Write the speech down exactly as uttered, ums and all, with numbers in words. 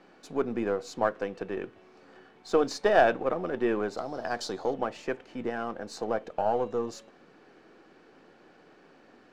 This wouldn't be the smart thing to do. So instead, what I'm going to do is I'm going to actually hold my Shift key down and select all of those